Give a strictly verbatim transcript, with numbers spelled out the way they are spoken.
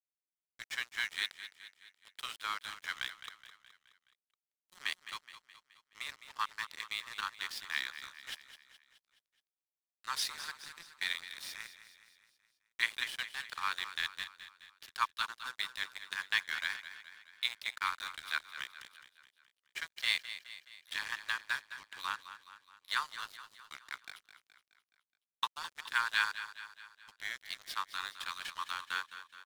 Üçüncü cilt, otuz dördüncü mektup. Bu mektup, Mir Muhammed Emin'in annesine yazılmıştır. Nasihatlerin birincisi, ehl-i sünnet alimlerinin kitaplarında bildirdiklerine göre itikadı düzeltmektir. Çünkü cehennemden kurtulan yalnız fırkadır. Allah-u Teala bu büyük insanların çalışmalarına